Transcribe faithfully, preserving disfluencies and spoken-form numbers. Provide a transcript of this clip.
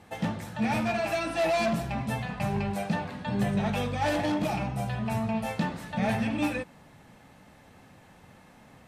Kamera danserer. Satu kali buka. Haji